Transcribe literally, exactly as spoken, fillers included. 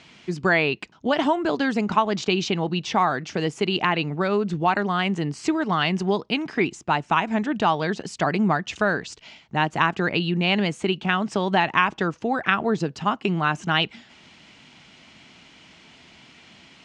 Break. What home builders in College Station will be charged for the city adding roads, water lines, and sewer lines will increase by five hundred dollars starting March first. That's after a unanimous city council that after four hours of talking last night